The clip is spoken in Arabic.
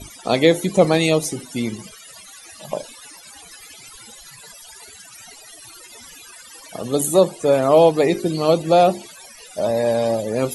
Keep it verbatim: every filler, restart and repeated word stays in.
انا جايب فيه تمانية وستين اهو بالظبط. هو بقية المواد بقى آه يعني